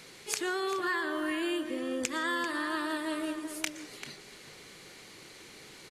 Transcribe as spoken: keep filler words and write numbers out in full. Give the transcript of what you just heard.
So I realize